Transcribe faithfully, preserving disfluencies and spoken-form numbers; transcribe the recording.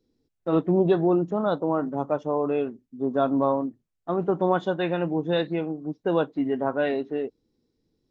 তবে তুমি যে বলছো না তোমার ঢাকা শহরের যে যানবাহন, আমি তো তোমার সাথে এখানে বসে আছি, আমি বুঝতে পারছি যে ঢাকায় এসে